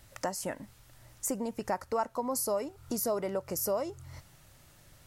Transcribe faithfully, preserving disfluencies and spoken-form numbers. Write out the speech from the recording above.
Significa actuar como soy y sobre lo que soy,